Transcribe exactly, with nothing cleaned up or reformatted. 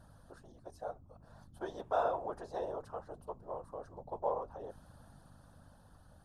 就是一个价格。所以一般我之前也有尝试做，比方说什么锅包肉，它也